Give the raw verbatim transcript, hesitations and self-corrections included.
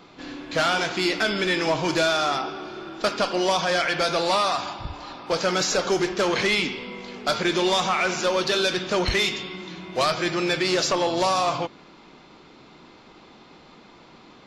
كان في أمن وهدى. فاتقوا الله يا عباد الله وتمسكوا بالتوحيد. أفردوا الله عز وجل بالتوحيد، وأفردوا النبي صلى الله عليه وسلم